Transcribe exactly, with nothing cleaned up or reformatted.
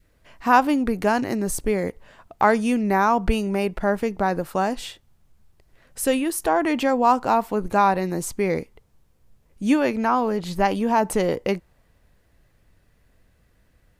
Having begun in the Spirit, are you now being made perfect by the flesh? So you started your walk off with God in the Spirit. You acknowledged that you had to